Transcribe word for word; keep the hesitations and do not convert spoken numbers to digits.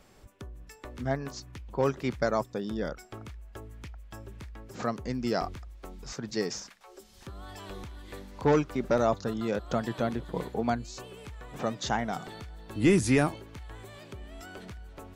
Men's Goalkeeper of the Year from India, Srijesh. Goalkeeper of the Year twenty twenty-four, Women's from China, Ye Zia.